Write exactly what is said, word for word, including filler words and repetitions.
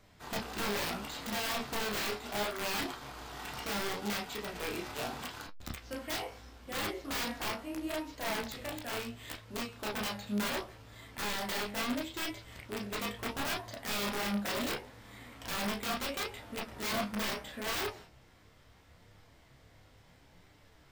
Excellent. Now for right or wrong. So match it up is done. So friends, here is my South Indian style chicken curry with coconut milk, and I garnished it with grated coconut and one curry, and you can take it with plain white rice.